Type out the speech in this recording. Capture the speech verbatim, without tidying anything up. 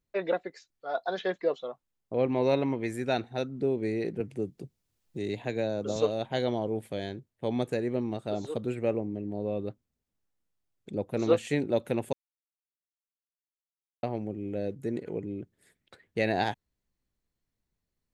جرافيكس، فانا شايف كده بصراحه. هو الموضوع لما بيزيد عن حده بيقلب ضده. دي حاجة بالظبط. ده حاجة معروفة يعني، فهم تقريبا ما خ- ما بالظبط. خدوش بالهم من الموضوع ده. لو كانوا بالظبط. ماشيين، لو كانوا فاهم والدنيا وال... يعني